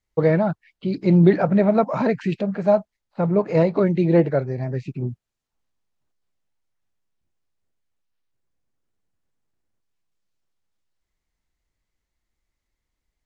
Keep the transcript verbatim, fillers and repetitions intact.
हो गया है ना, कि इन अपने मतलब हर एक सिस्टम के साथ सब लोग एआई को इंटीग्रेट कर दे रहे हैं बेसिकली.